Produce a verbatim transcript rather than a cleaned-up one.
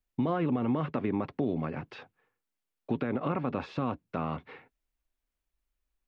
Maailman mahtavimmat puumajat. Kuten arvata saattaa,